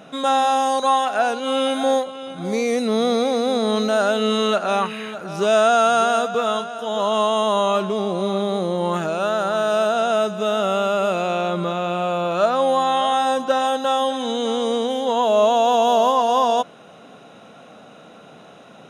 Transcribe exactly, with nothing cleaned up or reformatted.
ما رأى المؤمنون الأحزاب قالوا هذا ما وعدنا الله